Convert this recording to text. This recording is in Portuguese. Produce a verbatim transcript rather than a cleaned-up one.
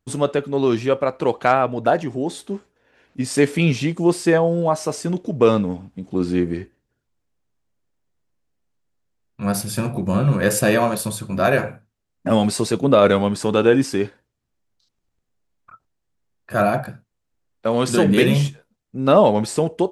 usa uma tecnologia pra trocar, mudar de rosto e você fingir que você é um assassino cubano, inclusive. Um assassino cubano? Essa aí é uma missão secundária? É uma missão secundária, é uma missão da D L C. Caraca, É uma que missão doideira, bem. hein? Não, é uma missão